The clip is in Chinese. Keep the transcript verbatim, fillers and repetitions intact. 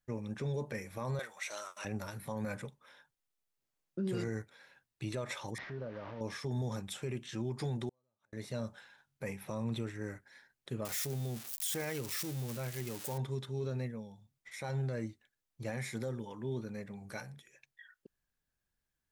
是我们中国北方那种山，还是南方那种，就嗯，是比较潮湿的，然后树木很翠绿，植物众多的，还是像北方就是，对吧？树木虽然有树木，但是有光秃秃的那种山的岩石的裸露的那种感觉。